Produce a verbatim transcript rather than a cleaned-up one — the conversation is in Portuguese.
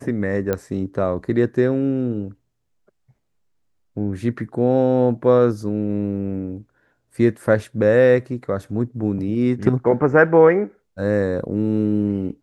classe média assim e tal. Eu queria ter um, um Jeep Compass, um Fiat Fastback, que eu acho muito Jeep bonito. Compass é bom, hein? É, um